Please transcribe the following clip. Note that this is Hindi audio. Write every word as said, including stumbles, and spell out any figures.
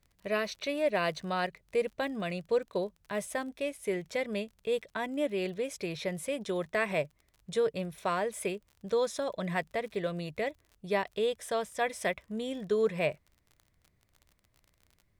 राष्ट्रीय राजमार्ग तिरपन मणिपुर को असम के सिलचर में एक अन्य रेलवे स्टेशन से जोड़ता है, जो इम्फाल से दो सौ उनहत्तर किलोमीटर या एक सौ सड़सठ मील दूर है।